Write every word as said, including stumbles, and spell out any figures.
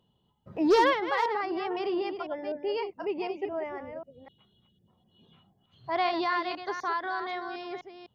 ये भाई ये मेरी ये पकड़ लो ठीक है, अभी गेम शुरू होने वाला है। अरे यार एक तो सारों ने